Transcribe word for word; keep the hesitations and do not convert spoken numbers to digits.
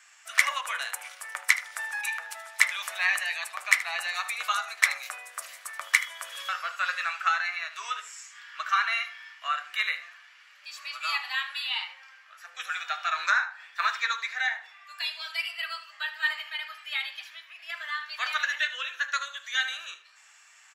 हुआ पड़ा है, जो खिलाया जाएगा पक्का खिलाया जाएगा, अभी नहीं बाद में खाएंगे। हर व्रत वाले दिन हम खा रहे हैं दूध, मखाने और केले, किशमिश भी है, बादाम भी है, सब कुछ थोड़ी बताता रहूंगा, समझ के लोग दिख रहा है। तू कहीं बोलता है कि तेरे को व्रत वाले दिन मैंने कुछ दिया नहीं, किशमिश भी दिया, बादाम भी दिया, व्रत वाले दिन पे बोल ही नहीं सकता कोई कुछ दिया नहीं।